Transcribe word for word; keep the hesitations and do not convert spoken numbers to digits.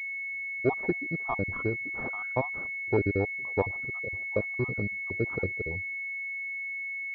Washington Township is south of the Yale cluster of Becker and Pawtucket.